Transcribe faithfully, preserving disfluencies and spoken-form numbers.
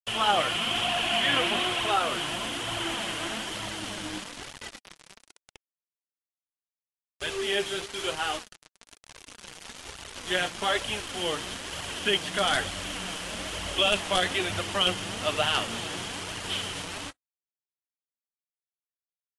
Flowers. Beautiful flowers. That's the entrance to the house. You have parking for six cars, plus parking at the front of the house.